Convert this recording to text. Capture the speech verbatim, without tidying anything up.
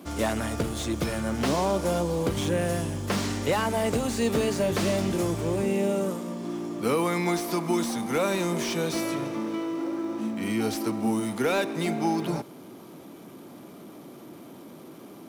Я найду себе намного лучше, я найду себе совсем другую. Давай мы с тобой сыграем в счастье, и я с тобой играть не буду.